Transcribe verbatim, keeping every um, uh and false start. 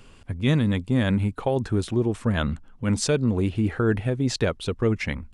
Again and again he called to his little friend, when suddenly he heard heavy steps approaching.